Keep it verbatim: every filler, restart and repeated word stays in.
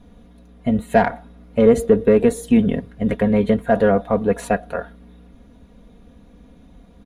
In fact, it is the biggest union in the Canadian federal public sector.